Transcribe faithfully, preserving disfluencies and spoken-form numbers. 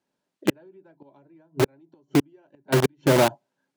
Erabilitako harria granito zuria eta grisa da.